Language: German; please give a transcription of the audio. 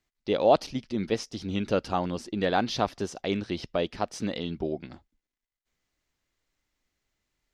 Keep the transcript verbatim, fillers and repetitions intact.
Der Ort liegt im westlichen Hintertaunus in der Landschaft des Einrich bei Katzenelnbogen.